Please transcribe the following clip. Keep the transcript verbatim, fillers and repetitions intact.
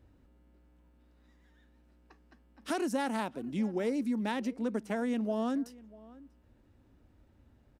How does that happen? Do you wave your magic libertarian wand?